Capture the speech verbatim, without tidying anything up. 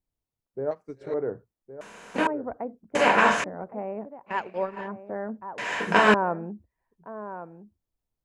Stay off the Twitter. Stay off the Twitter. I, I did it after, okay? At Lore Master. Um, um.